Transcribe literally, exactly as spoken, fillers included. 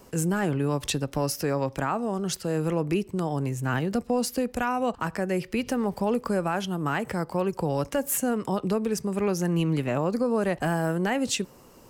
Znaju li uopće da postoji ovo pravo? Ono što je vrlo bitno, oni znaju da postoji pravo, a kada ih pitamo koliko je važna majka, a koliko otac, dobili smo vrlo zanimljive odgovore. E, najveći